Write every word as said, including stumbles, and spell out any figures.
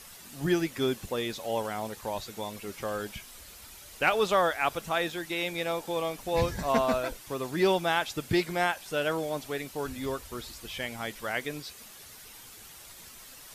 really good plays all around across the Guangzhou Charge. That was our appetizer game, you know, quote unquote, uh, for the real match, the big match that everyone's waiting for in New York versus the Shanghai Dragons.